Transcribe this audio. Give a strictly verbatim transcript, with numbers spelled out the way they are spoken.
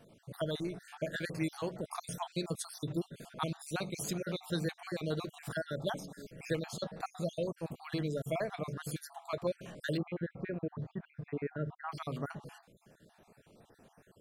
travailler avec les autres pour transformer notre société en me disant que si moi je ne le faisais pas, il y en a d'autres qui le feraient à la place. J'aimerais ça de temps en temps contrôler mes affaires. Alors je me suis dit pourquoi pas aller investir mon outil dans un changement.